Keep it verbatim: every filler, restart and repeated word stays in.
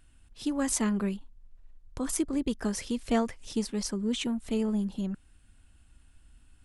He was angry, possibly because he felt his resolution failing him.